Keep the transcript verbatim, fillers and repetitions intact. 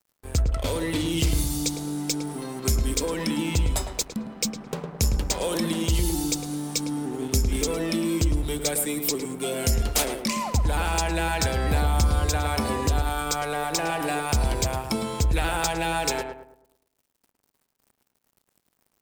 Only you, baby, only you. Only you, baby, only you. Make I sing for you, girl. Aye. La la la la la la la la la la la la la.